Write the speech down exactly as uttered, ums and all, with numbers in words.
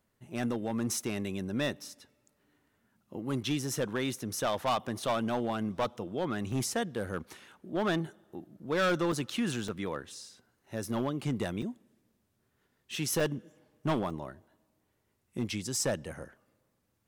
and the woman standing in the midst. When Jesus had raised himself up and saw no one but the woman, he said to her, "Woman, where are those accusers of yours? Has no one condemned you?" She said, "No one, Lord." And Jesus said to her,